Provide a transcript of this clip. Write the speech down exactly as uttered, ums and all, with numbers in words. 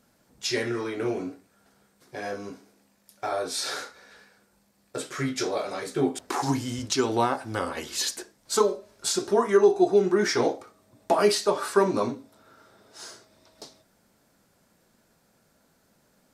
generally known um, as as pre-gelatinized oats. Pre-gelatinized. So support your local homebrew shop, buy stuff from them,